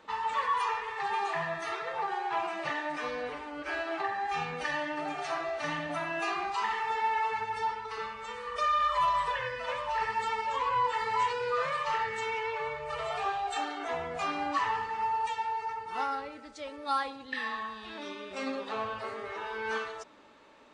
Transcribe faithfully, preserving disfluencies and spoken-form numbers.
爱的真爱里。